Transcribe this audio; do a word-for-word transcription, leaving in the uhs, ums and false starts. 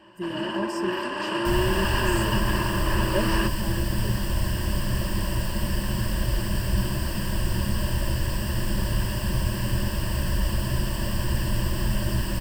They are also featured in the Ocean Planet.